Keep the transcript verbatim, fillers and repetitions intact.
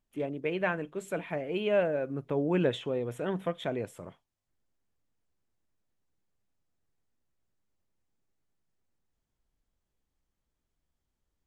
يعني بعيدة عن القصة الحقيقية، مطولة شوية، بس انا متفرجتش عليها الصراحة.